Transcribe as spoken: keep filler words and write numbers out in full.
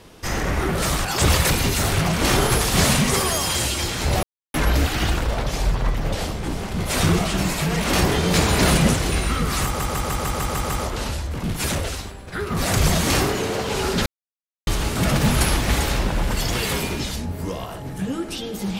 Blue team's inhibitor